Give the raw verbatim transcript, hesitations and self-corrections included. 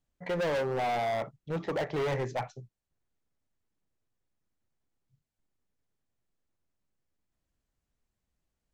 كده ولا نطلب أكل جاهز أحسن؟